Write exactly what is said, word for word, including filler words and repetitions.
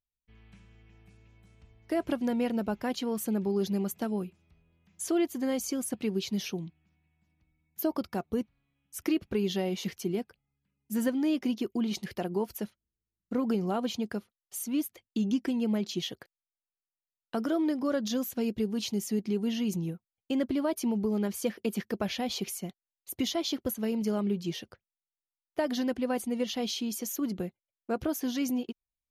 Кэб равномерно покачивался на булыжной мостовой. С улицы доносился привычный шум. Цокот копыт, скрип проезжающих телег, зазывные крики уличных торговцев, ругань лавочников, свист и гиканье мальчишек. Огромный город жил своей привычной суетливой жизнью, и наплевать ему было на всех этих копошащихся, спешащих по своим делам людишек. Также наплевать на вершащиеся судьбы, вопросы жизни и